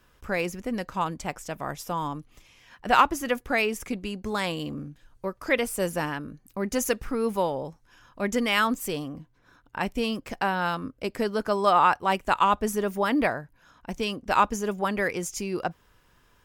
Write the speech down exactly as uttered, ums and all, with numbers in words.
praise within the context of our psalm. The opposite of praise could be blame or criticism or disapproval or denouncing. I think um, it could look a lot like the opposite of wonder. I think the opposite of wonder is to